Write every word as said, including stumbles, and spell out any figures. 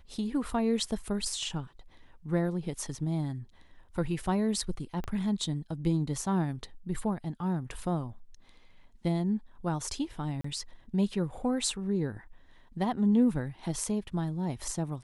He who fires the first shot rarely hits his man, for he fires with the apprehension of being disarmed before an armed foe. Then, whilst he fires, make your horse rear. That maneuver has saved my life several